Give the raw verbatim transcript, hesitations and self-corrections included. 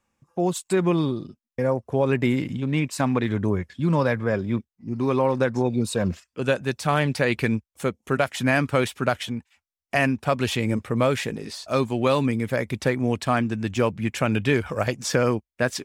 postable, you know, quality, you need somebody to do it. You know that well. You you do a lot of that work yourself. The, the time taken for production and post-production and publishing and promotion is overwhelming. In fact, it could take more time than the job you're trying to do, right? So that's